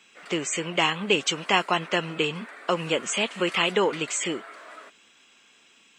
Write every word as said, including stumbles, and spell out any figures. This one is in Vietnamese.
từ xứng đáng để chúng ta quan tâm đến, ông nhận xét với thái độ lịch sự.